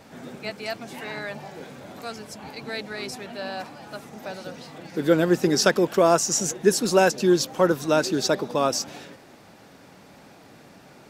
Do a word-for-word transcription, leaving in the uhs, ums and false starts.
Get the atmosphere, and of course it's a great race with the tough competitors. We've done everything in cyclocross. This is this was last year's part of last year's cyclocross.